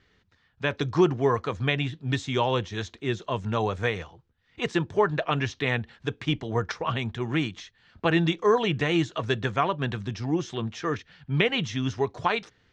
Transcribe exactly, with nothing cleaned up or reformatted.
that the good work of many missiologists is of no avail. It's important to understand the people we're trying to reach. But in the early days of the development of the Jerusalem church, many Jews were quite